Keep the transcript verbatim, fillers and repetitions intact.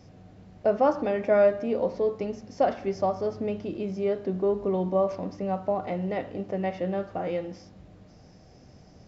a vast majority also thinks such resources make it easier to go global from Singapore and nab international clients